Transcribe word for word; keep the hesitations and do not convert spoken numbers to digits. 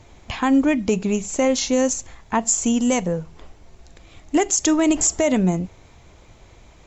one hundred degrees Celsius at sea level. Let's do an experiment.